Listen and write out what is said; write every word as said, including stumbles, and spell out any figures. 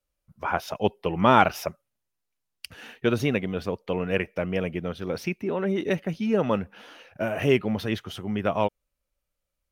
vähässä ottelumäärässä. Joten siinäkin mielessä ottelu on erittäin mielenkiintoinen, sillä City on ehkä hieman heikommassa iskussa kuin mitä